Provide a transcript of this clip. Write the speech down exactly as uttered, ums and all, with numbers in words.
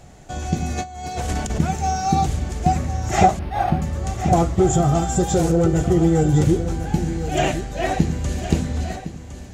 Pak Tu Saha, section one, P V N G D.